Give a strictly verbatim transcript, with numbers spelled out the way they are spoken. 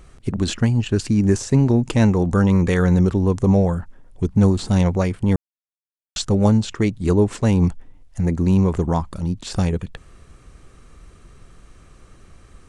It was strange to see this single candle burning there in the middle of the moor, with no sign of life near it, just the one straight yellow flame and the gleam of the rock on each side of it.